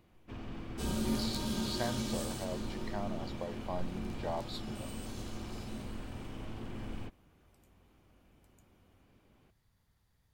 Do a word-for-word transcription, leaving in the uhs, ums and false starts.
These sends are help Chicanas by finding jobs for them.